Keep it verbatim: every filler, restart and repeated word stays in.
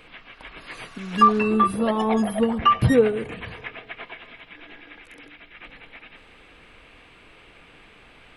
devant vos cœurs.